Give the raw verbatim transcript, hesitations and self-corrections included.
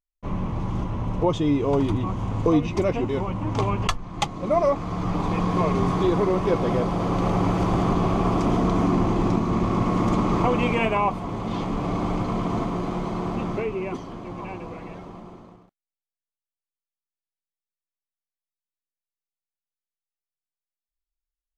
Oi, oi, oi, de graxa, Deus. Não, não. Det har du inte helt enkelt. How do you get it off? Just really, yeah. You can handle it again.